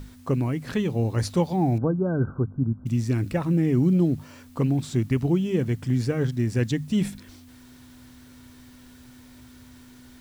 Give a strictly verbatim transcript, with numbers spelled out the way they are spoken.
Comment écrire au restaurant, en voyage? Faut-il utiliser un carnet ou non? Comment se débrouiller avec l'usage des adjectifs?